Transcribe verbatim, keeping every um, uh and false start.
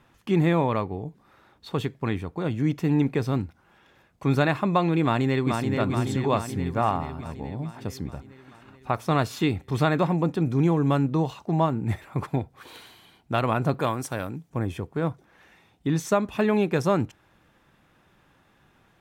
웃긴 해요라고 소식 보내주셨고요. 유이태님께서는 군산에 한방눈이 많이 내리고 많이 있습니다. 눈 쓸고 왔습니다. 라고 하셨습니다. 박선아 씨, 부산에도 한 번쯤 눈이 올 만도 하구만 라고 나름 안타까운 사연 보내주셨고요. 일삼팔육님께서는